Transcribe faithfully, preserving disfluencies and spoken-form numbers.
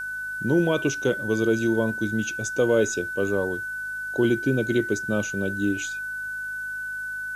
Ну, матушка, — возразил Иван Кузьмич, — оставайся, пожалуй, коли ты на крепость нашу надеешься.